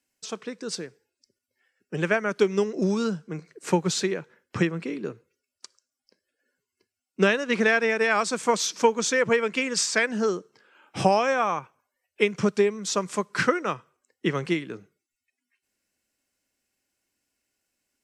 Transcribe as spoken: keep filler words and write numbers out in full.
forpligtet til. Men lad være med at dømme nogen ude, men fokusere på evangeliet. Noget andet, vi kan lære det her, det er også at fokusere på evangeliets sandhed højere end på dem, som forkynder evangeliet.